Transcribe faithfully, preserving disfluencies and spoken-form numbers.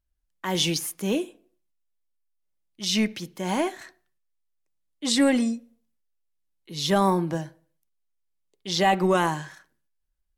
ajusté, Jupiter, joli, jambe, jaguar.